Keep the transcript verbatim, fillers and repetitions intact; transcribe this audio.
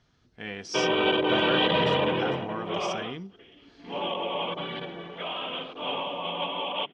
Hey, so have more of the same.